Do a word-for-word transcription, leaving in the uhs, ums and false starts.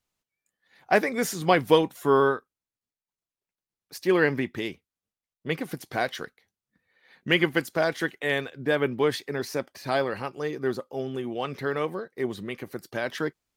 I think this is my vote for Steeler M V P. Minkah Fitzpatrick. Minkah Fitzpatrick and Devin Bush intercept Tyler Huntley. There's only one turnover. It was Minkah Fitzpatrick.